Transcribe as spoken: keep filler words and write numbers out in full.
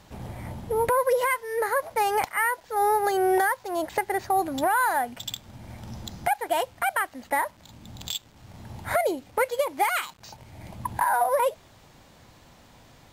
But we have nothing, absolutely nothing except for this old rug. That's okay, I bought some stuff. Honey, where'd you get that? Oh, hey.